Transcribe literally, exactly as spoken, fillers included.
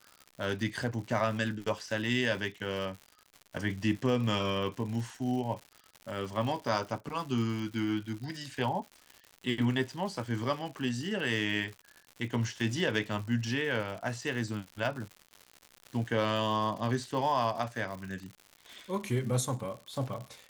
euh, des crêpes au caramel beurre salé avec, euh, avec des pommes, euh, pommes au four. Euh, vraiment, tu as plein de, de, de goûts différents. Et honnêtement, ça fait vraiment plaisir. Et, et comme je t'ai dit, avec un budget euh, assez raisonnable. Donc, euh, un, un restaurant à, à faire, à mon avis. Ok, bah sympa, sympa.